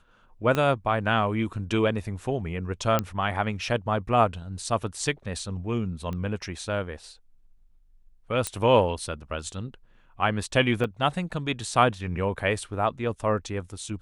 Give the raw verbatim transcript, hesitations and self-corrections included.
whether by now you can do anything for me in return for my having shed my blood and suffered sickness and wounds on military service." "First of all," said the President, "I must tell you that nothing can be decided in your case without the authority of the Supreme